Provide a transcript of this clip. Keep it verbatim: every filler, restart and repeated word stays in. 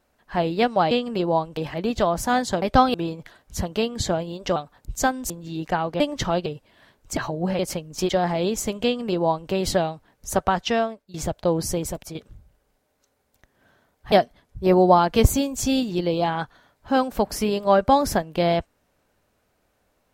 係因為英列王記喺呢座山上喺當面曾經上演咗真善異教嘅精彩嘅即好戲嘅情節，再喺聖經列王記上十八章二十到四十節。日耶和華嘅先知以利亞向服侍外邦神嘅